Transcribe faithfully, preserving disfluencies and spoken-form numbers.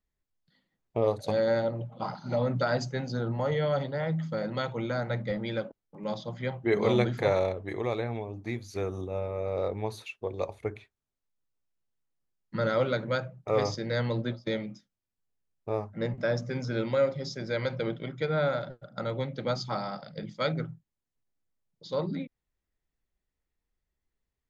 اه صح. آم، لو انت عايز تنزل المية هناك، فالمية كلها هناك جميلة، كلها صافية، كلها بيقول لك نظيفة. آه، بيقول عليها مالديفز ال- آه، مصر ولا افريقيا؟ ما انا اقول لك بقى تحس اه. ان هي مالديفز امتى. اه. ان انت عايز تنزل المية وتحس زي ما انت بتقول كده. انا كنت بصحى الفجر، اصلي،